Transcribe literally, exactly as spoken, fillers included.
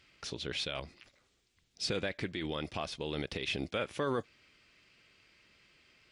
pixels or so. So that could be one possible limitation. But for